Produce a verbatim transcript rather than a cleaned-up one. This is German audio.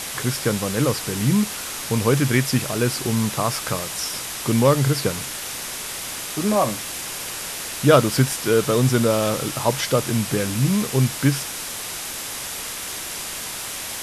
Christian Vanell aus Berlin und heute dreht sich alles um Taskcards. Guten Morgen, Christian. Guten Morgen. Ja, du sitzt äh, bei uns in der Hauptstadt in Berlin und bist